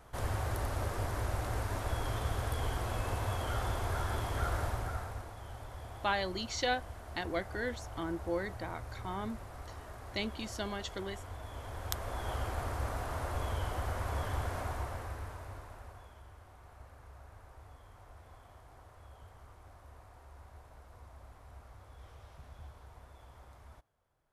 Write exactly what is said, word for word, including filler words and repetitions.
By Alicia at workers on board dot com. Thank you so much for listening.